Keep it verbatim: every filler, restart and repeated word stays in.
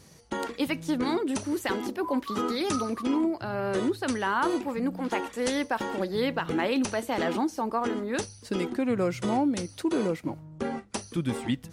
Effectivement, du coup, c'est un petit peu compliqué. Donc nous, euh, nous sommes là. Vous pouvez nous contacter par courrier, par mail ou passer à l'agence, c'est encore le mieux. Ce n'est que le logement, mais tout le logement. Tout de suite,